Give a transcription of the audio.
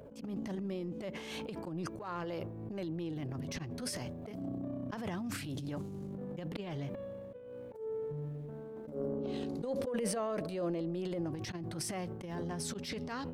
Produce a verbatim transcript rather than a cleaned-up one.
sentimentalmente e con il quale nel millenovecentosette avrà un figlio, Gabriele. Dopo l'esordio nel millenovecentosette alla Società